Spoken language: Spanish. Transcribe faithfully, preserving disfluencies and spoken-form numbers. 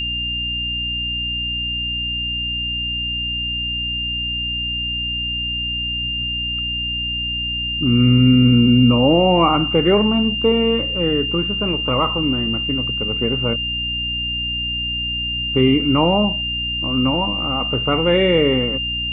Mm, no, anteriormente, eh, tú dices en los trabajos, me imagino que te refieres a... Sí, no, no, a pesar de